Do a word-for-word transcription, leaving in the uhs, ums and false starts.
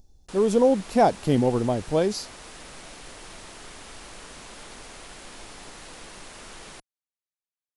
There was an old cat came over to my place.